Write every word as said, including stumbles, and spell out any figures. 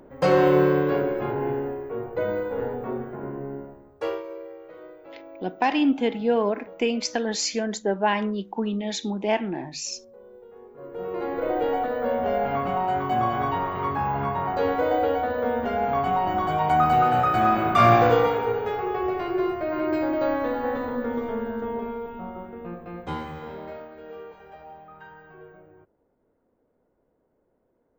La part interior té instal·lacions de bany i cuines modernes.